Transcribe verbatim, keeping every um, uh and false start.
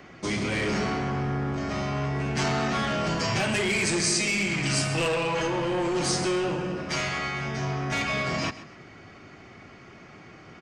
we live, and the easy seas flow still.